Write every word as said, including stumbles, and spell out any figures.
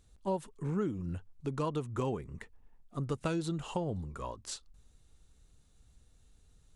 of Rune, the god of going, and the thousand home gods.